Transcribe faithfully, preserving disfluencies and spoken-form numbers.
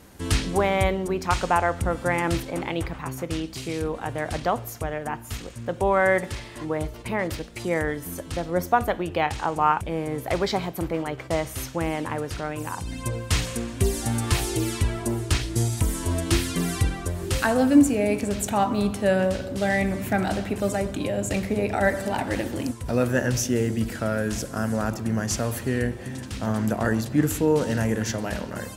When we talk about our programs in any capacity to other adults, whether that's with the board, with parents, with peers, the response that we get a lot is, I wish I had something like this when I was growing up. I love M C A because it's taught me to learn from other people's ideas and create art collaboratively. I love the M C A because I'm allowed to be myself here. Um, the art is beautiful and I get to show my own art.